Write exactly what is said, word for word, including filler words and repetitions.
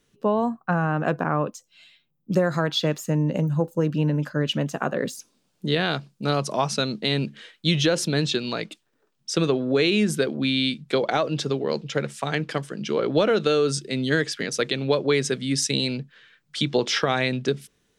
people um, about their hardships and, and hopefully being an encouragement to others. Yeah, no, that's awesome. And you just mentioned like some of the ways that we go out into the world and try to find comfort and joy. What are those in your experience? Like in what ways have you seen people try and def-